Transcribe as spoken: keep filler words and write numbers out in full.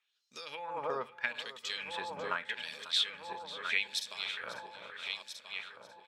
The Horror of Patrick Jones's Nightmares, James Barker.